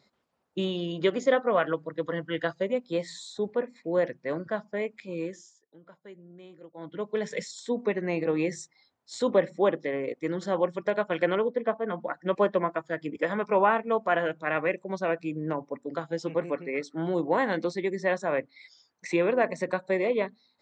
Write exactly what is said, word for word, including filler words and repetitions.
Y yo quisiera probarlo porque, por ejemplo, el café de aquí es súper fuerte. Un café que es un café negro. Cuando tú lo cuelas es súper negro y es súper fuerte. Tiene un sabor fuerte al café. El que no le gusta el café no, pu- no puede tomar café aquí. Dice, déjame probarlo para, para ver cómo sabe aquí. No, porque un café es súper fuerte y es muy bueno. Entonces yo quisiera saber si es verdad que ese café de allá